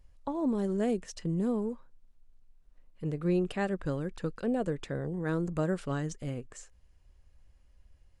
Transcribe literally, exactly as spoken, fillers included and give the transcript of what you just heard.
all my legs to know." And the green caterpillar took another turn round the butterfly's eggs.